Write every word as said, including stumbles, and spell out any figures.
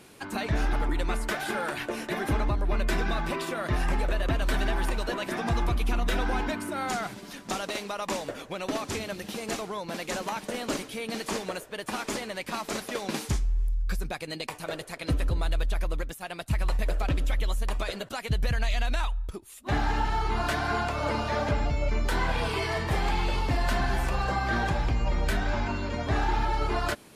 Tight, I've been reading my scripture. Every photo bomber wanna be in my picture. And you better bet I'm living every single day like it's the motherfucking Catalina wine mixer. Bada bing, bada boom. When I walk in, I'm the king of the room. And I get it locked in like a king in the tomb. When I spit a toxin and they cough in the fumes. Cause I'm back in the nick of time and attacking the fickle mind. I'm a Dracula, rip aside, I'm a tackle, pick a fight. I be Dracula, send a bite in the black of the bitter night. And I'm out, poof. Whoa, whoa, whoa.